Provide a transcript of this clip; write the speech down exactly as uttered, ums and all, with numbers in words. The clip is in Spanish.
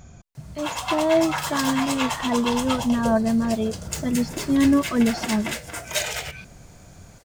Está dedicado al alcalde y gobernador de Madrid, Salustiano Olazabal.